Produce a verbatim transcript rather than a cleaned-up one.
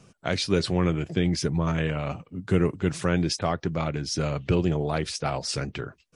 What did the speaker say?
Actually, that's one of the things that my uh, good good friend has talked about is uh, building a lifestyle center.